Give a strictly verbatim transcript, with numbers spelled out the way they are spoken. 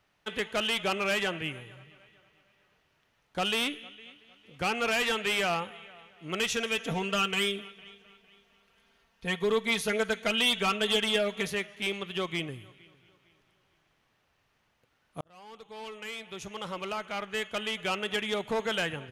ते कली गन रह जाती है, कली गन रह जाती आ, मनुष्य विच हुंदा नहीं। ते गुरु की संगत कली गन जिहड़ी आ किसी कीमत जोगी नहीं। रौंद कोल नहीं, दुश्मन हमला कर दे, कली गन जिहड़ी औखो के लै जांदे।